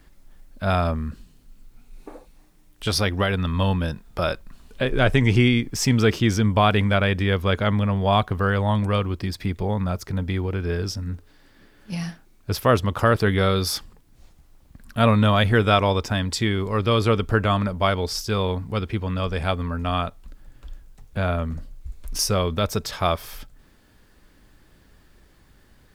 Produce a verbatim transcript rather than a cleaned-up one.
um, just like right in the moment. But I, I think he seems like he's embodying that idea of like, I'm going to walk a very long road with these people, and that's going to be what it is. And yeah, as far as MacArthur goes, I don't know. I hear that all the time too, or those are the predominant Bibles still, whether people know they have them or not. Um, so that's a tough,